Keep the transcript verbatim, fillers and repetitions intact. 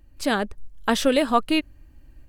চাঁদ আসলে হকির